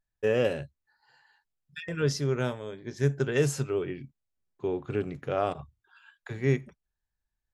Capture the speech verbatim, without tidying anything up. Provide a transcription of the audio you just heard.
네. 스페인어식으로 하면 그 제대로 S로 읽고 그러니까 그게